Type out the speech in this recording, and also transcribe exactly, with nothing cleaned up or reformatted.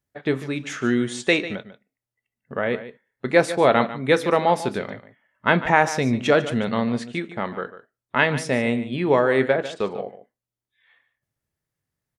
objectively true statement, right? But guess what? I'm, guess what I'm also doing? I'm passing judgment on this cucumber. I'm saying you are a vegetable.